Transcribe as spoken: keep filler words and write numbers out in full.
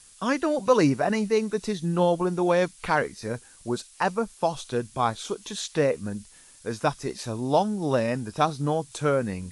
I don't believe anything that is noble in the way of character was ever fostered by such a statement as that it's a long lane that has no turning,